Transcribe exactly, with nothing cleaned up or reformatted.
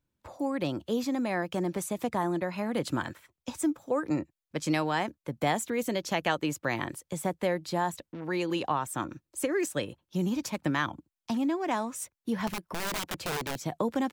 Porting Asian American and Pacific Islander Heritage Month. It's important. But you know what? The best reason to check out these brands is that they're just really awesome. Seriously, you need to check them out. And you know what else? You have a great opportunity to open up